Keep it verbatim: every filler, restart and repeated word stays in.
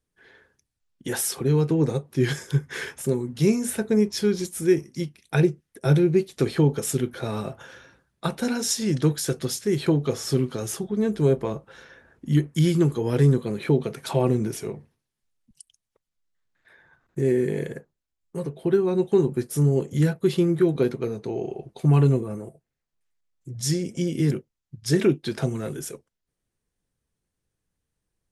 いや、それはどうだっていうその原作に忠実でい、あり、あるべきと評価するか、新しい読者として評価するか、そこによってもやっぱ、いいいのか悪いのかの評価って変わるんですよ。で、またこれはあの今度別の医薬品業界とかだと困るのがあの ジーイーエル、ジェルっていう単語なんですよ。